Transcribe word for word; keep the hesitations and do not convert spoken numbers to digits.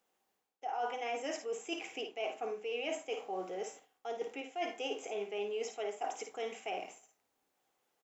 The organisers will seek feedback from various stakeholders on the preferred dates and venues for the subsequent fairs.